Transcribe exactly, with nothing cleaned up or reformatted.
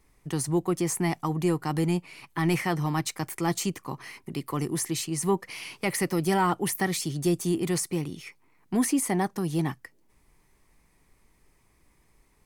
do zvukotěsné audiokabiny a nechat ho mačkat tlačítko, kdykoliv uslyší zvuk, jak se to dělá u starších dětí i dospělých. Musí se na to jinak.